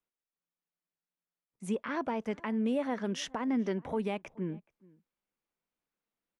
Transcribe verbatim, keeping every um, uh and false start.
Sie arbeitet an mehreren spannenden Projekten.